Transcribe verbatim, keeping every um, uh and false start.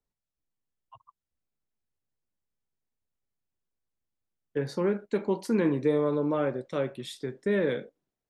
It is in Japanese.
え、それってこう常に電話の前で待機してて、